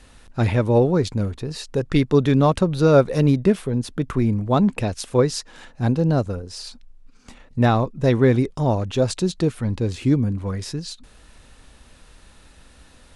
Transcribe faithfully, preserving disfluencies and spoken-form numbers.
I have always noticed that people do not observe any difference between one cat's voice and another's. Now, they really are just as different as human voices.